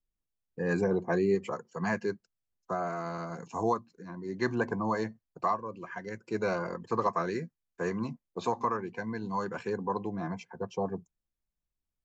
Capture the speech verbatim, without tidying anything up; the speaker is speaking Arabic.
آه، زعلت عليه مش عارف فماتت. ف... فهو يعني بيجيب لك ان هو ايه اتعرض لحاجات كده بتضغط عليه، فاهمني؟ بس هو قرر يكمل ان هو يبقى خير برضه، ما يعملش حاجات شر.